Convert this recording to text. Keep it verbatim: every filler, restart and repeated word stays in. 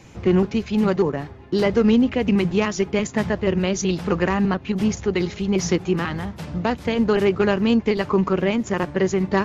tenuti fino ad ora. La domenica di Mediaset è stata per mesi il programma più visto del fine settimana, battendo regolarmente la concorrenza rappresentata